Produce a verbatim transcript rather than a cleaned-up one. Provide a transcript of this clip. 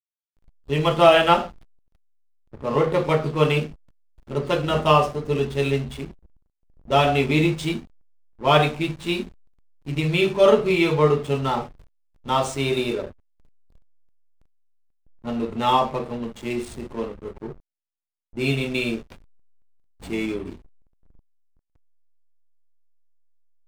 ఏమట ఆయన ఒక రొట్టె పట్టుకొని కృతజ్ఞతాస్తుతులు చెల్లించి దాన్ని విరిచి వారికిచ్చి, ఇది మీ కొరకు ఇవ్వబడుచున్న నా శరీరం, నన్ను జ్ఞాపకము చేసుకొనుటకు దీనిని చేయుడి.